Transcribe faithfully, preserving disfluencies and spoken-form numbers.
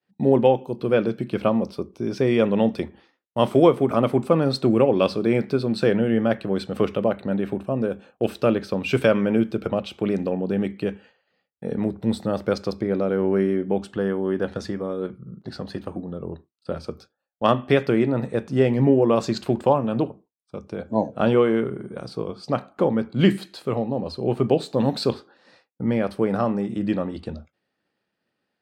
mål bakåt och väldigt mycket framåt. Så det säger ändå någonting. Man får, han har fortfarande en stor roll. Alltså det är inte som du säger, nu är det ju McAvoy som är första back. Men det är fortfarande ofta liksom tjugofem minuter per match på Lindholm. Och det är mycket eh, mot motståndarnas bästa spelare. Och i boxplay och i defensiva liksom, situationer. Och, så här, så att, och han petar in en, ett gäng mål och assist fortfarande ändå. Så att, eh, ja. Han gör ju, alltså, snacka om ett lyft för honom. Alltså, och för Boston också. Med att få in han i, i dynamiken.